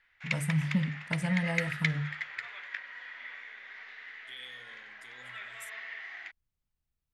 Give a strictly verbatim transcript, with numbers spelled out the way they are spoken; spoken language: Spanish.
pasarme- pasármela viajando. Qué, qué bueno.